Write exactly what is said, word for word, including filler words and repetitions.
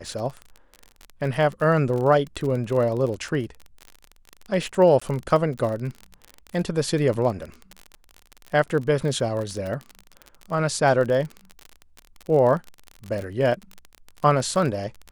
myself, and have earned the right to enjoy a little treat, I stroll from Covent Garden into the City of London, after business hours there, on a Saturday, or, better yet, on a Sunday,